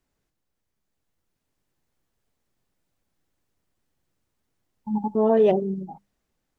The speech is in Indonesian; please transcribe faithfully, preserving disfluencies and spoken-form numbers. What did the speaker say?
Oh ya.